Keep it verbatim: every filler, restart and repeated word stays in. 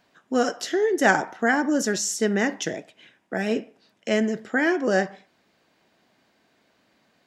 Well, it turns out parabolas are symmetric, right? And the parabola